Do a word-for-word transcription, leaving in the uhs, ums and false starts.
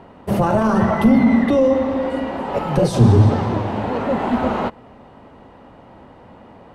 Farà tutto da solo.